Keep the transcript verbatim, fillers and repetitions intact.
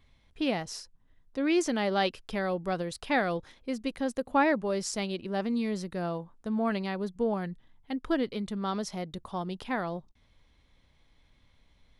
P S The reason I like Carol Brothers Carol is because the choir boys sang it eleven years ago, the morning I was born, and put it into Mama's head to call me Carol.